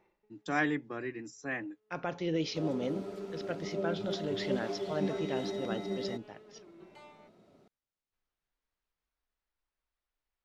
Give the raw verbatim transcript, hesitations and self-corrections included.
entirely buried in sand. A partir d'aquest moment, els participants no seleccionats poden retirar els treballs presentats.